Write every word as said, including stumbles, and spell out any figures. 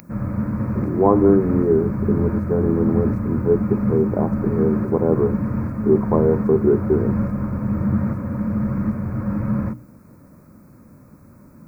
Wandering years in which journeyman Winston takes the tape after his whatever to acquire further experience.